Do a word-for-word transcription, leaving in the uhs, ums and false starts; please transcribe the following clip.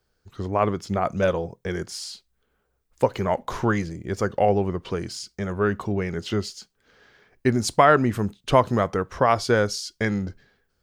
because a lot of it's not metal and it's fucking all crazy. It's like all over the place in a very cool way. And it's just, it inspired me from talking about their process and